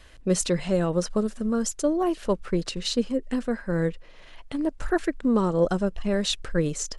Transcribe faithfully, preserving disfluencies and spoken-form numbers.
Mister Hale was one of the most delightful preachers she had ever heard, and the perfect model of a parish priest.